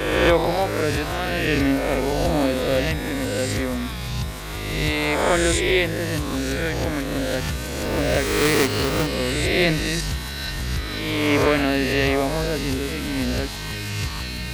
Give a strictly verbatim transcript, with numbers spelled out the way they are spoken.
Pero como proyectos como esta implementación y con los clientes, entonces como el contacto, contacto directo con todos los clientes y bueno, desde ahí vamos haciendo seguimiento.